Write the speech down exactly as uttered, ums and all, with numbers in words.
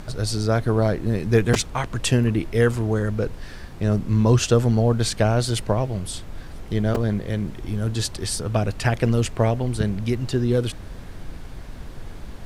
That's exactly right. There's opportunity everywhere, but you know, most of them are disguised as problems. You know, and, and you know, just it's about attacking those problems and getting to the other